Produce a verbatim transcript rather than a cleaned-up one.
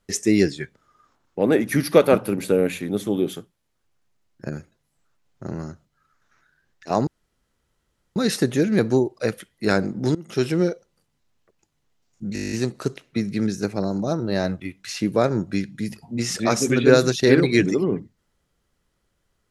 desteği yazıyor. Bana iki üç kat arttırmışlar her şeyi. Nasıl oluyorsa. Evet. Ama ama, ama işte diyorum ya bu yani bunun çözümü bizim kıt bilgimizde falan var mı? Yani bir, bir şey var mı? Bir, bir, biz Bizde aslında biraz da şeye mi girdik?